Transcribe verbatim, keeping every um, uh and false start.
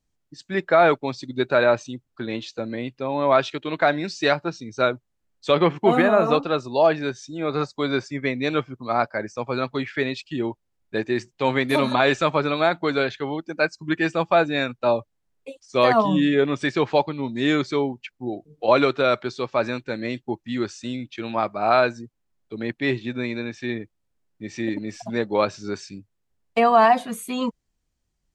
explicar, eu consigo detalhar assim pro cliente também. Então eu acho que eu tô no caminho certo, assim, sabe? Só que eu fico vendo as Aham. outras lojas assim, outras coisas assim, vendendo, eu fico, ah, cara, eles estão fazendo uma coisa diferente que eu. Deve ter, estão vendendo mais, eles estão fazendo alguma coisa. Eu acho que eu vou tentar descobrir o que eles estão fazendo e tal. Só Então, que eu não sei se eu foco no meu, se eu, tipo, olho outra pessoa fazendo também, copio assim, tiro uma base. Tô meio perdido ainda nesse, nesse, nesses negócios assim. eu acho assim.